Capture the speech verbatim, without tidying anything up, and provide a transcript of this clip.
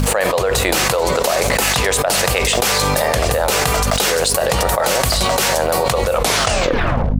frame builder to build the bike to your specifications and um, to your aesthetic requirements, and then we'll build it up.